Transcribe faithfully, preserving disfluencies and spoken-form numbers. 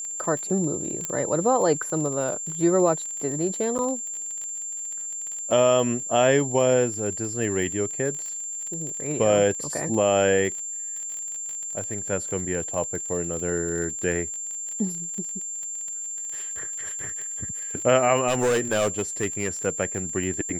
cartoon movies, right? What about like some of the? Did you ever watch Disney Channel? Um, I was a Disney Radio kid. Disney Radio, but okay. like, I think that's going to be a topic for another day. uh, I'm, I'm right now just taking a step back and breathing